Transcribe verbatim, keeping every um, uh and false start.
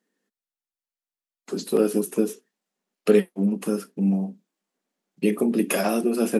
pues todas estas preguntas como bien complicadas, o sea, se